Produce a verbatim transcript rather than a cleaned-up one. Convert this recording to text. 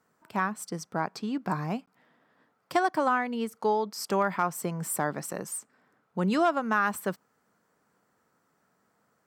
Podcast is brought to you by Killarney's Gold Storehousing Services. When you have a mass of